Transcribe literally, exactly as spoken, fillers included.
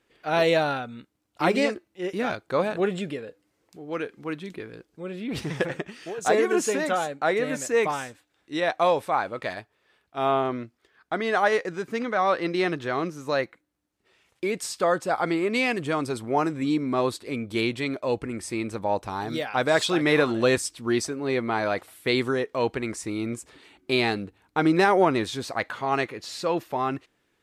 I um I give it, yeah. Go ahead. What did you give it? Well, what did, what did you give it? What did you? Give it? I give it a six. Time. I give it a six. Five. Yeah. Oh, five. Okay. Um, I mean, I the thing about Indiana Jones is like, it starts out. I mean, Indiana Jones has one of the most engaging opening scenes of all time. Yeah. I've actually made a list recently of my like favorite opening scenes, and I mean that one is just iconic. It's so fun.